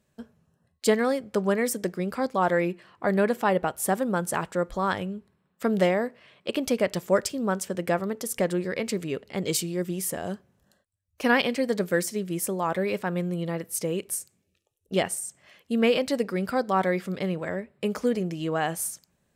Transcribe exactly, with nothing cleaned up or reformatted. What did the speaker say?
Generally, the winners of the green card lottery are notified about seven months after applying. From there, it can take up to fourteen months for the government to schedule your interview and issue your visa. Can I enter the diversity visa lottery if I'm in the United States? Yes, you may enter the green card lottery from anywhere, including the U S